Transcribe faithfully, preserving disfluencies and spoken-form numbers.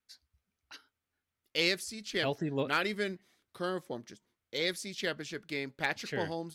A F C champ, lo- not even current form, just A F C championship game. Patrick sure. Mahomes